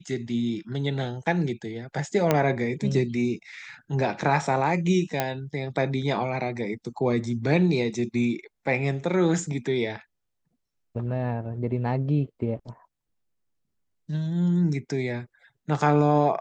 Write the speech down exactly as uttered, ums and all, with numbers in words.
jadi menyenangkan gitu ya, pasti olahraga itu Hmm. jadi nggak kerasa lagi kan. Yang tadinya olahraga itu kewajiban ya jadi pengen terus gitu ya. Benar, jadi nagih gitu ya. Hmm, gitu ya. Nah, kalau